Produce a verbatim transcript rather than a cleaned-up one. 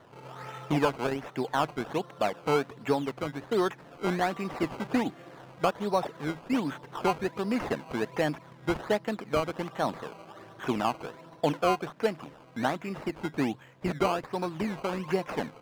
He was raised to Archbishop by Pope John the twenty-third in nineteen sixty-two, but he was refused Soviet permission to attend the Second Vatican Council. Soon after, on August twentieth, nineteen sixty-two, he died from a liver injection.